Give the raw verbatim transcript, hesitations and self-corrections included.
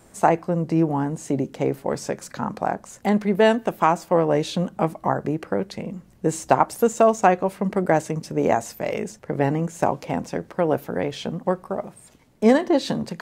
cyclin D one C D K four six complex and prevent the phosphorylation of R B protein. This stops the cell cycle from progressing to the S phase, preventing cell cancer proliferation or growth. In addition to